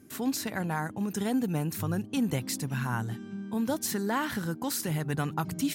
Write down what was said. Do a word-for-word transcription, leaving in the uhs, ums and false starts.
fondsen ernaar om het rendement van een index te behalen. Omdat ze lagere kosten hebben dan actief